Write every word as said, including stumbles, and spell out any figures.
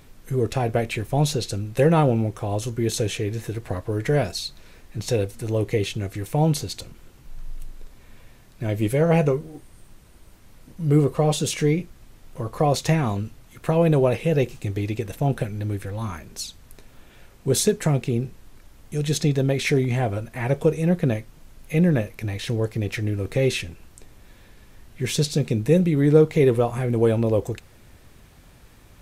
who are tied back to your phone system, their nine one one calls will be associated to the proper address instead of the location of your phone system. Now, if you've ever had to move across the street or across town, you probably know what a headache it can be to get the phone company to move your lines. With S I P trunking, you'll just need to make sure you have an adequate interconnect, internet connection working at your new location. Your system can then be relocated without having to wait on the local.